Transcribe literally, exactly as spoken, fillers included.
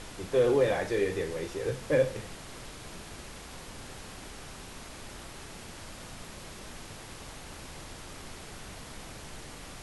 你对未来就有点危险了。